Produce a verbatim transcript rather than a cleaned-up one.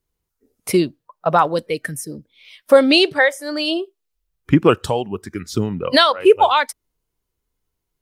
to about what they consume. For me personally, people are told what to consume, though. No, right? people like, are. T-